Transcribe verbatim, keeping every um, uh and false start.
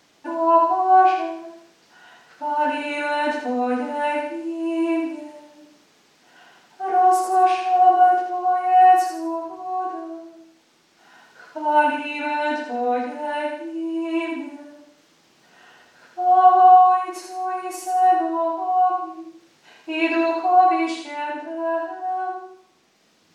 Boże, chwalimy Twoje imię, rozgłaszamy Twoje cuda, chwalimy Twoje imię. Chwała Ojcu i Synowi, i Duchowi Świętemu,